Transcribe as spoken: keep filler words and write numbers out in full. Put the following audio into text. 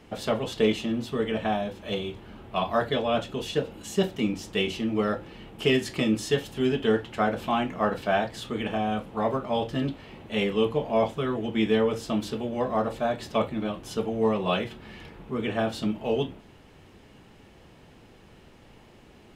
have several stations. We're going to have a uh, archaeological sifting station where kids can sift through the dirt to try to find artifacts. We're going to have Robert Alton, a local author, will be there with some Civil War artifacts talking about Civil War life. We're going to have some old